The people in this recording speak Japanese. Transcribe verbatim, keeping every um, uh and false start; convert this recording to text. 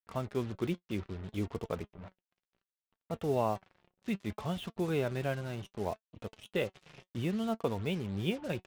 環境づくりっていうふうに言うことができます。あとは、ついつい間食がやめられない人がいたとして、家の中の目に見えない